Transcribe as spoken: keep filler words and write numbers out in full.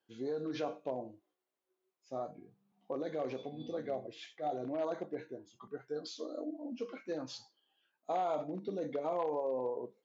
ver no Japão, sabe? Pô, legal, o Japão é muito legal, mas, cara, não é lá que eu pertenço. O que eu pertenço é onde eu pertenço. Ah, muito legal